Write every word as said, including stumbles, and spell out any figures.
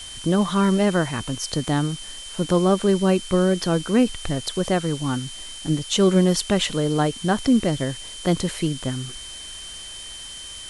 No harm ever happens to them, for the lovely white birds are great pets with everyone, and the children especially like nothing better than to feed them.